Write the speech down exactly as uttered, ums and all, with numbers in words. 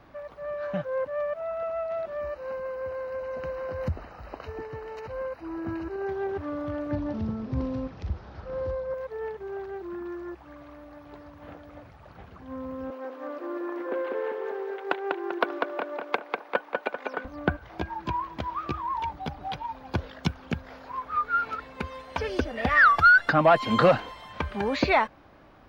这是什么呀？康巴请客。不是，